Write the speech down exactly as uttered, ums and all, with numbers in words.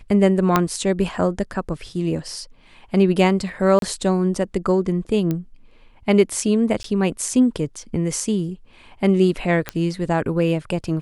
And then the monster beheld the cup of Helios, and he began to hurl stones at the golden thing. And it seemed that he might sink it in the sea, and leave Heracles without a way of getting